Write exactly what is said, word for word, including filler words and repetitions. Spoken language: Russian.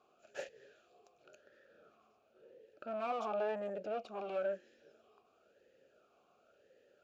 канал желейный медведь валера.